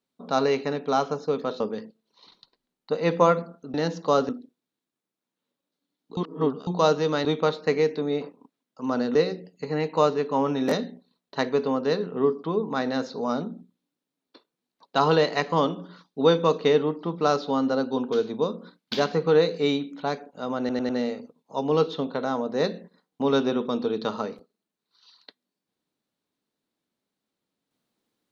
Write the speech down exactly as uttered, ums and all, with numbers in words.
তাহলে এখানে প্লাস আছে ওই পাশে হবে। তো এরপর কজ কজে মাইনাস দুই পাশ থেকে তুমি মানে এখানে কজে কমন নিলে থাকবে তোমাদের রুট টু মাইনাস ওয়ান। তাহলে এখন উভয় পক্ষে রুট টু প্লাস ওয়ান দ্বারা গুণ করে দিব, যাতে করে এই মানে অমূলদ সংখ্যাটা আমাদের মূলদে রূপান্তরিত হয়।